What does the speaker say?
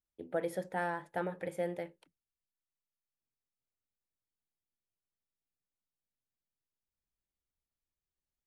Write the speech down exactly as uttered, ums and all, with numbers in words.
y por eso está, está más presente.